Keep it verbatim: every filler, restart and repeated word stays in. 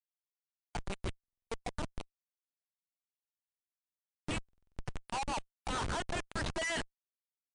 one hundred percent